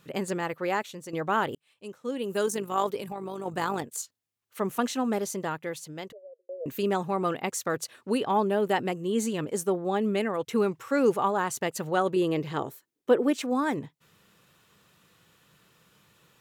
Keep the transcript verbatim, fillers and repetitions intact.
enzymatic reactions in your body, including those involved in hormonal balance. From functional medicine doctors to mental and female hormone experts, we all know that magnesium is the one mineral to improve all aspects of well-being and health. But which one?